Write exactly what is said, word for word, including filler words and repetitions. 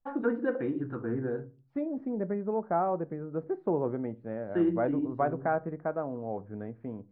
Acho que grande depende também, né? Sim, sim, depende do local, depende das pessoas, obviamente, né? Sim, Vai do, sim, vai do sim. caráter de cada um, óbvio, né? Enfim.